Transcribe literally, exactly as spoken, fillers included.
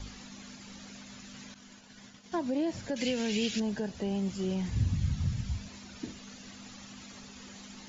Обрезка древовидной гортензии.